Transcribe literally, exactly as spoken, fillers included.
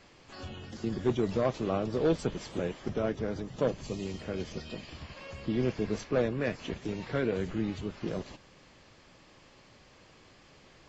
The individual data lines are also displayed for diagnosing faults on the encoder system. The unit will display a match if the encoder agrees with the alternative.